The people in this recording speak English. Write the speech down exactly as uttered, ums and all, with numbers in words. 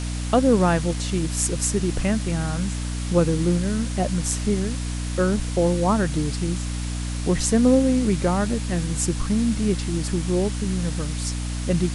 Other rival chiefs of city pantheons, whether lunar, atmospheric, earth, or water deities, were similarly regarded as the supreme deities who ruled the universe and